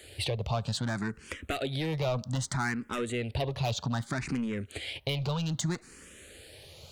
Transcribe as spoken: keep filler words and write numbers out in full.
we started the podcast, whatever. About a year ago, this time, I was in public high school, my freshman year. And going into it,